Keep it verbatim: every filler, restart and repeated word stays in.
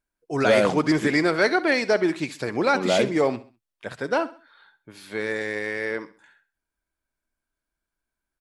אולי איחוד עם זלינה וגה ב-איי דאבליו כי הסתיימו לה תשעים יום, לך תדע, ו...